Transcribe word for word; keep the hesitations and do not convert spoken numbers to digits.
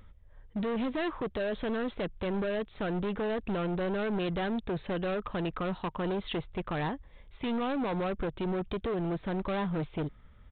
দুই হাজাৰ সোতৰ চনৰ ছেপ্টেম্বৰত চণ্ডীগড়ত লণ্ডনৰ মেডাম তুছডৰ খনিকৰসকলে সৃষ্টি কৰা সিঙৰ মমৰ প্ৰতিমূৰ্তিটো উন্মোচন কৰা হৈছিল।